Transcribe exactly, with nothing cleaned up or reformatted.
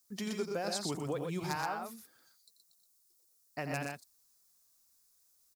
do the best with what you have, and that's